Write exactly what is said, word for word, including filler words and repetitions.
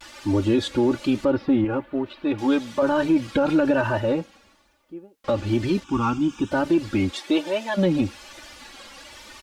मुझे store keeper से यह पूछते हुए बड़ा ही डर लग रहा है कि वे अभी भी पुरानी किताबें बेचते हैं या नहीं।